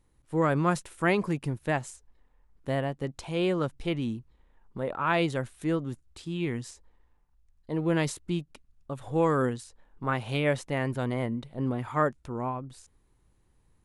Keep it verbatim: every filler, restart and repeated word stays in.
For I must frankly confess that at the tale of pity my eyes are filled with tears, and when I speak of horrors my hair stands on end and my heart throbs.